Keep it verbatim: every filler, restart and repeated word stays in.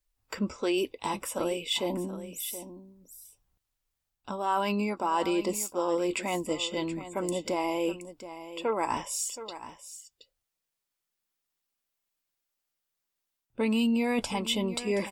complete exhalations, exhalations. Allowing your body allowing to your slowly, body to transition, slowly transition from the day, from the day to rest. To rest. Bringing your attention Bringing your to your